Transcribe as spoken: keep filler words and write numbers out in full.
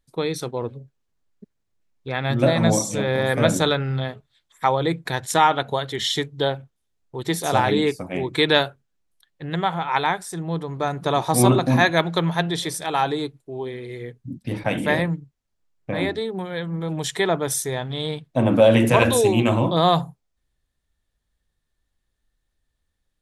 كويسة برضو. يعني لا هتلاقي هو ناس هو آه، فعلا. مثلا حواليك هتساعدك وقت الشدة وتسأل صحيح عليك صحيح. وكده. انما على عكس المدن بقى، انت لو حصل ون- لك ون- حاجة ممكن محدش يسأل عليك و... دي حقيقة فاهم. هي فعلا. دي م... م- مشكلة بس يعني ايه. أنا بقالي ثلاث برضو سنين أهو. اه.